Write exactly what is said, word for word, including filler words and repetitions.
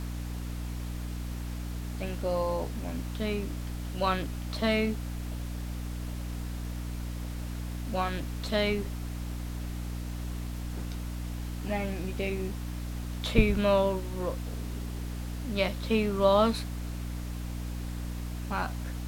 Single, one, two, one, two, one, two. Then you do two more, yeah, two rows. Back.